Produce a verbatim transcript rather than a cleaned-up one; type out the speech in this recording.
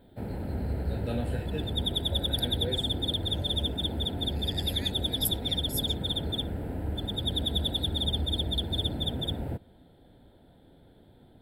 الضنا فتحت حاجه كويسه.